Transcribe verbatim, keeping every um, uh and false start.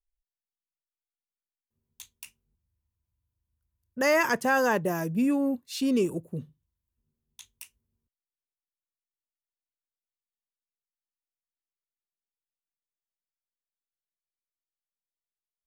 Ɗaya a tara da biyu shi ne uku.